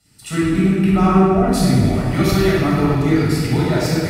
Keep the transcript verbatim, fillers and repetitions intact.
Trinity Bible Parts anymore. Yo soy Armando Gutiérrez y voy a hacer